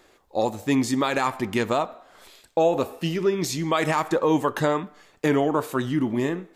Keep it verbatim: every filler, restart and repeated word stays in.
all the things you might have to give up, all the feelings you might have to overcome in order for you to win.